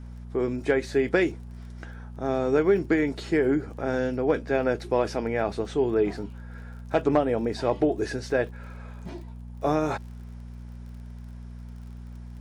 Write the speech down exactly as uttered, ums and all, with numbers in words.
from J C B. Uh, they were in B and Q, and I went down there to buy something else. I saw these and had the money on me, so I bought this instead. Uh,